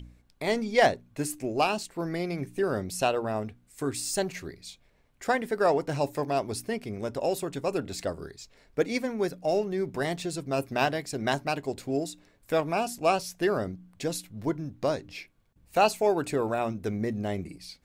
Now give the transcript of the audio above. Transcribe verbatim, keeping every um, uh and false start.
And yet, this last remaining theorem sat around for centuries. Trying to figure out what the hell Fermat was thinking led to all sorts of other discoveries. But even with all new branches of mathematics and mathematical tools, Fermat's last theorem just wouldn't budge. Fast forward to around the mid nineties.